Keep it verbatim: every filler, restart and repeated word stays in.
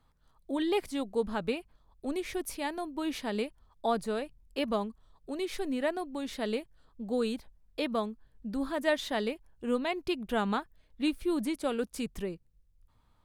উল্লেখযোগ্যভাবে, ঊনিশশো ছিয়ানব্বই সালে অজয় এবং ঊনিশশো নিরানব্বই সালে গৈর এবং দুহাজার সালে রোম্যান্টিক ড্রামা রিফিউজি চলচ্চিত্রে।